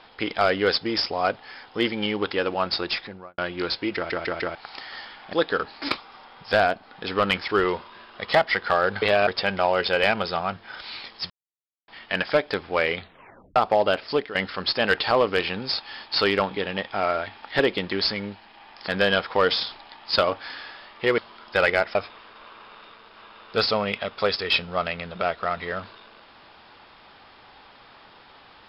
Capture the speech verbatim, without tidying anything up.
P uh, U S B slot, leaving you with the other one so that you can run a U S B drive. drive, drive, drive. Flicker that is running through a capture card we have for ten dollars at Amazon. It's an effective way to stop all that flickering from standard televisions, so you don't get a uh, headache-inducing. And then, of course, so here we that I got the Sony uh, PlayStation running in the background here.